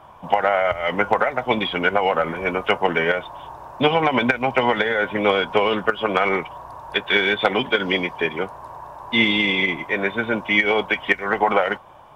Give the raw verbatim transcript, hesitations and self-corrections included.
para mejorar las condiciones laborales de nuestros colegas, no solamente de nuestros colegas, sino de todo el personal este, de salud del Ministerio. Y en ese sentido te quiero recordar